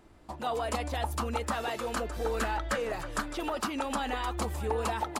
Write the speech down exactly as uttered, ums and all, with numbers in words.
nga wada chas muneta bali omukoola era kimo kino mwana akufyola